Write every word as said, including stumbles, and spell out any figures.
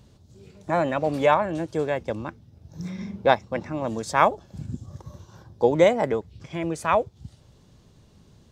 Nó là nở bông gió nên nó chưa ra chùm á. Rồi hoành thân là mười sáu, củ đế là được hai mươi sáu.